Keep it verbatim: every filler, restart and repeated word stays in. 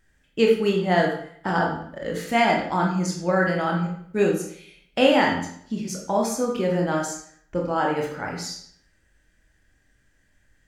if we have um, fed on his word and on his truths. And he has also given us the body of Christ.